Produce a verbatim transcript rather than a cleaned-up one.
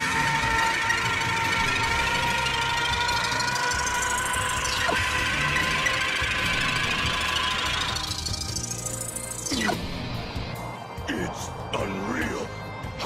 It's unreal.